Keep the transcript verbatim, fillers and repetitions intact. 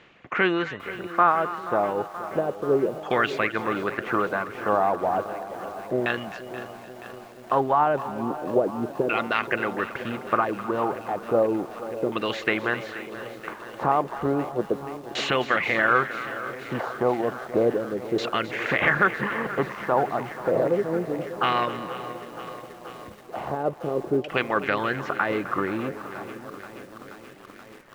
Cruz and Jamie Foxx, so naturally, of course, like a movie with the two of them, sure I'll watch. And a lot of you, what you said, I'm not going to repeat, but I will echo some of those statements. Tom Cruise with the silver hair, he still looks good, and it's just unfair. It's so unfair. Um, have Tom Cruise play more villains, I agree.